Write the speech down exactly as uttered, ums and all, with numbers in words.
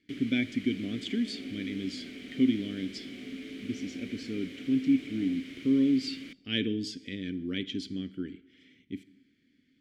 Welcome back to Good Monsters. My name is Cody Lawrence. This is episode twenty-three, Pearls, Idols, and Righteous Mockery.